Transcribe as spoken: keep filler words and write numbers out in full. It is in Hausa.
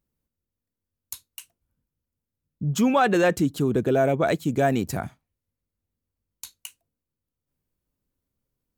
Juma'a da za ta yi kyau daga Laraba ake gane ta.